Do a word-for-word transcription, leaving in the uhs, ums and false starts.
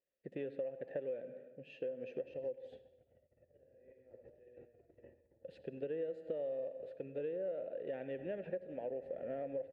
كتير صراحة، كانت حلوة يعني، مش مش وحشة خالص. اسكندرية يا اسطى، اسكندرية يعني بنعمل الحاجات المعروفة يعني. أنا لما رحت